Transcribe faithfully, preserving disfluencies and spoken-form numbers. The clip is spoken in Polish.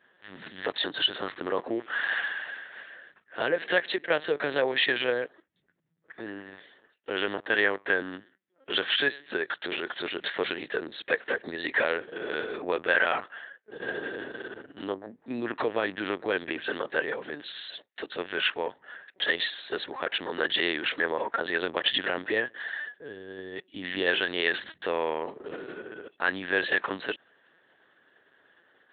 w dwa tysiące szesnastym roku. Ale w trakcie pracy okazało się, że, że materiał ten, że wszyscy, którzy, którzy tworzyli ten spektakl musical Webera, no, nurkowali dużo głębiej w ten materiał, więc to, co wyszło, część ze słuchaczy, mam nadzieję, już miała okazję zobaczyć w rampie i wie, że nie jest to ani wersja koncertowa,